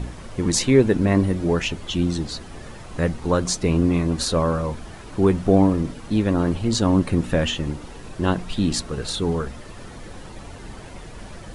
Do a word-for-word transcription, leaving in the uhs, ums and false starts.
It was here that men had worshipped Jesus, that blood-stained man of sorrow, who had borne, even on his own confession, not peace but a sword.